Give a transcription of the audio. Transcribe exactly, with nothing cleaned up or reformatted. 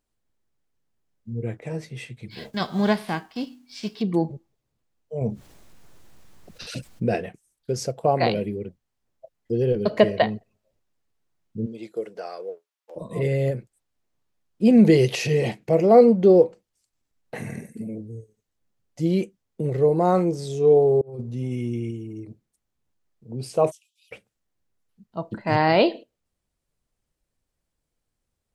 Murakami Shikibu. No, Murasaki Shikibu. Mm, bene, questa qua me la Ok, ricordo vedere tocca a perché te. non, non mi ricordavo. E invece, parlando di un romanzo di Gustave Flaubert, Ok.